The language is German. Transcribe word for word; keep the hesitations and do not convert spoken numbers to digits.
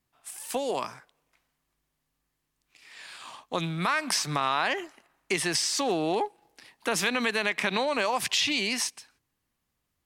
vor. Und manchmal ist es so, dass wenn du mit einer Kanone oft schießt,